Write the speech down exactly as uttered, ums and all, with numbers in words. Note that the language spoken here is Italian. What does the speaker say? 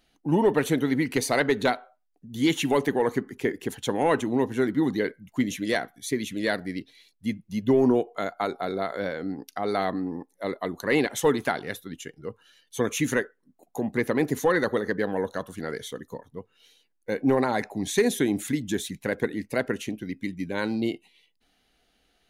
l'uno per cento di P I L, che sarebbe già dieci volte quello che, che, che facciamo oggi, uno per cento di più vuol dire quindici miliardi, sedici miliardi di, di, di dono eh, alla, eh, alla, all'Ucraina, solo l'Italia, eh, sto dicendo, sono cifre completamente fuori da quelle che abbiamo allocato fino adesso, ricordo. Eh, non ha alcun senso infliggersi il tre per cento di P I L di danni